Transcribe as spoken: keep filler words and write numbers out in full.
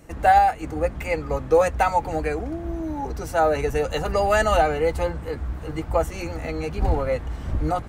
está, y tú ves que los dos estamos como que, uh, tú sabes, que eso es lo bueno de haber hecho el, el, el disco así en, en equipo, porque no,